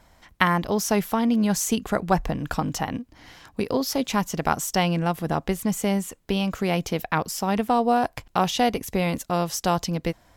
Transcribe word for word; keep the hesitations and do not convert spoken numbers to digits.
and also finding your secret weapon content. We also chatted about staying in love with our businesses, being creative outside of our work, our shared experience of starting a business,